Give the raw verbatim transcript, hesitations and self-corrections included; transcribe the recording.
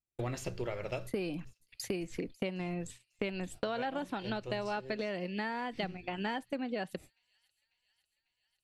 buena estatura, ¿verdad? Sí, sí, sí, tienes, tienes toda bueno, la razón. No entonces... te voy a pelear de nada, ya me ganaste, me llevaste.